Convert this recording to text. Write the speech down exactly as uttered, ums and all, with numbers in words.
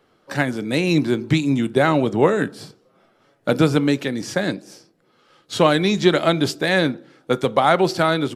kinds of names and beating you down with words. That doesn't make any sense. So I need you to understand that the Bible's telling us